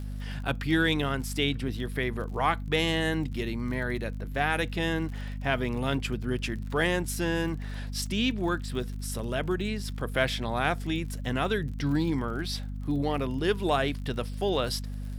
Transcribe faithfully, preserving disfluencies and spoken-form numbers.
appearing on stage with your favorite rock band, getting married at the Vatican, having lunch with Richard Branson. Steve works with celebrities, professional athletes, and other dreamers who want to live life to the fullest